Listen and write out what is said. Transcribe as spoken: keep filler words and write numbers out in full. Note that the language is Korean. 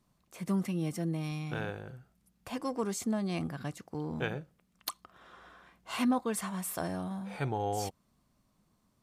제 동생이 예전에 네. 태국으로 신혼여행 가가지고 네. 해먹을 사왔어요. 해먹.